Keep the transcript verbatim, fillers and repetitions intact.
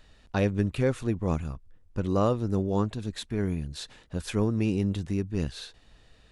I have been carefully brought up, but love and the want of experience have thrown me into the abyss.